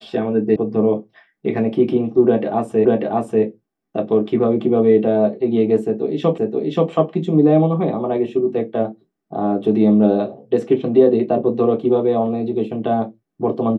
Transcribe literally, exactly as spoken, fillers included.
আসছে আমাদের দেশ, ধরো এখানে কি কি ইনক্লুডেড আছে আছে তারপর কিভাবে কিভাবে এটা এগিয়ে গেছে, তো এইসব তো এইসব সবকিছু মিলাই মনে হয় আমার আগে শুরুতে একটা আহ, যদি আমরা ডেসক্রিপশন দিয়ে দিই, তারপর ধরো কিভাবে অনলাইন এডুকেশনটা বর্তমান